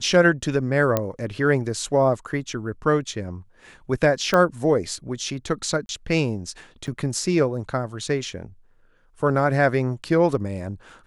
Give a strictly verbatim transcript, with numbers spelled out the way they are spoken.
shuddered to the marrow at hearing this suave creature reproach him with that sharp voice which she took such pains to conceal in conversation, for not having killed a man